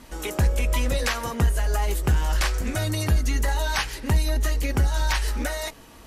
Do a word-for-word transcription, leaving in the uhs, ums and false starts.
ਕਿ ਤੱਕ ਕਿਵੇਂ ਲਾਵਾਂ ਮਜ਼ਾ ਲਾਈਫ ਦਾ ਮੈਂ ਨਹੀਂ ਰਜਦਾ ਨਹੀਂ ਥੱਕਦਾ ਮੈਂ